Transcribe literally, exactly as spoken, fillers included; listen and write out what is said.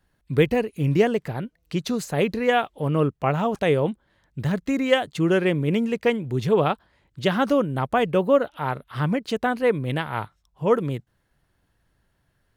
Better India ᱞᱮᱠᱟᱱ ᱠᱤᱪᱷᱩ ᱥᱟᱭᱤᱴ ᱨᱮᱭᱟᱜ ᱚᱱᱚᱞ ᱯᱟᱲᱦᱟᱣ ᱛᱟᱭᱚᱢ ᱫᱷᱟᱹᱨᱛᱤ ᱨᱮᱭᱟᱜ ᱪᱩᱲᱟᱹ ᱨᱮ ᱢᱤᱱᱟᱹᱧ ᱞᱮᱠᱟᱧ ᱵᱩᱡᱷᱟᱹᱣᱟ, ᱡᱟᱦᱟᱸ ᱫᱚ ᱱᱟᱯᱟᱭ ᱰᱚᱜᱚᱨ ᱟᱨ ᱦᱟᱢᱮᱴ ᱪᱮᱛᱟᱱ ᱨᱮ ᱢᱮᱱᱟᱜᱼᱟ ᱾ (ᱦᱚᱲ ᱢᱤᱫ)